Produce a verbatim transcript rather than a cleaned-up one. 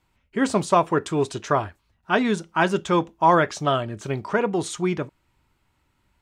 Here's some software tools to try. I use iZotope R X nine. It's an incredible suite of